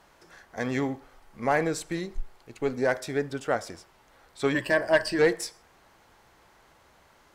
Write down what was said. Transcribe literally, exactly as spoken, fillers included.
and you minus P, it will deactivate the traces. So you can activate